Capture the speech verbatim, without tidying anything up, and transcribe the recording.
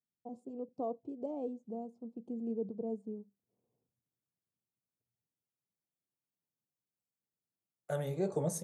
Assim, no top dez das fanfics lidas do Brasil. Amiga, como assim?